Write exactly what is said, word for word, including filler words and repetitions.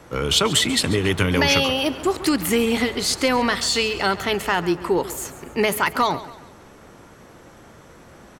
Euh, ça aussi, ça mérite un lait ben, au chocolat. Pour tout dire, j'étais au marché en train de faire des courses. Mais ça compte.